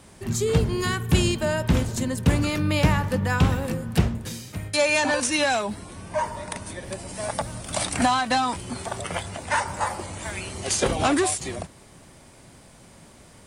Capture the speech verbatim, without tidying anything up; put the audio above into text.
Cheating a fever pitch and it's bringing me out the dark. Yeah, yeah, no Z O. You got a business card? No, I don't. I still don't want to talk to you.